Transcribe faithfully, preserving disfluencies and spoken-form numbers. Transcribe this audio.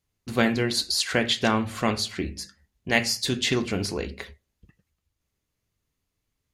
Food vendors stretch down Front Street, next to Children's Lake.